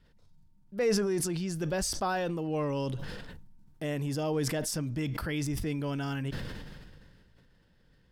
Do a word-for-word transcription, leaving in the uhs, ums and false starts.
basically it's like he's the best spy in the world, and he's always got some big crazy thing going on, and he